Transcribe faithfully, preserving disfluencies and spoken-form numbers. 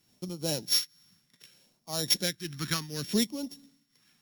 of events are expected to become more frequent